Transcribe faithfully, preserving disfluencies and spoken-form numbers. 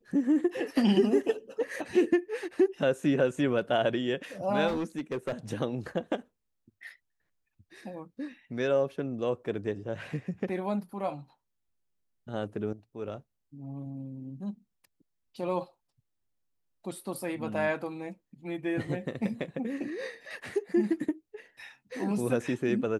हंसी हंसी बता रही है, मैं हाँ। उसी के साथ जाऊंगा। मेरा ऑप्शन ब्लॉक कर दिया जाए। तिरुवनंतपुरम। हाँ, तिरुवनंतपुरा। हम्म, चलो, कुछ तो सही हम्म। बताया तुमने इतनी देर में। तो वो मुझसे हंसी से ही पता